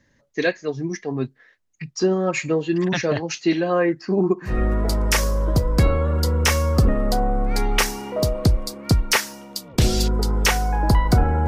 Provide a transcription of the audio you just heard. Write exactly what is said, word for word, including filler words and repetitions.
T'es là, t'es dans une mouche, t'es en mode putain, je suis dans une mouche, avant j'étais là et tout.